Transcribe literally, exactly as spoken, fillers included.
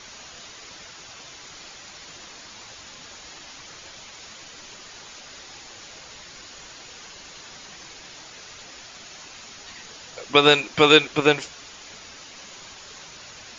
But then, but then, but then,